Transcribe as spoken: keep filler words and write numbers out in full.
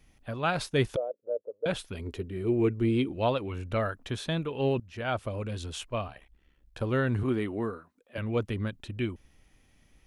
At last they thought that the best thing to do would be, while it was dark, to send old Jaff out as a spy, to learn who they were and what they meant to do.